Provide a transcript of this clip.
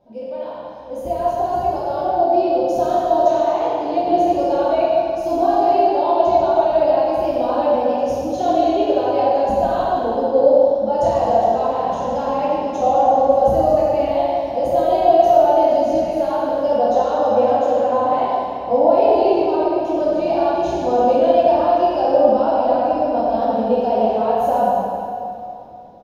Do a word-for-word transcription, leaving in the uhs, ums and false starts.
गिर पड़ा। इससे आसपास के मकानों को भी नुकसान पहुंचा है। दिल्ली पुलिस के मुताबिक सुबह करीब नौ बजे बापानगर इलाके से इमारत ढहने की सूचना मिली थी। बता दें अब तक सात लोगों को बचाया जा चुका है। आशंका है कि कुछ और लोग फंसे हो सकते हैं। स्थानीय पुलिस और अन्य एजेंसियों के साथ मिलकर बचाव अभियान चल रहा है। वहीं दिल्ली के भावी मुख्यमंत्री आतिश मरलेना ने कहा कि करोल बाग इलाके में मकान गिरने का यह हादसा